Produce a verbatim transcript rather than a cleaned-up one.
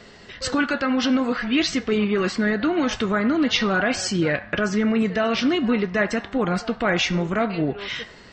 Сколько там уже новых версий появилось, но я думаю, что войну начала Россия. Разве мы не должны были дать отпор наступающему врагу?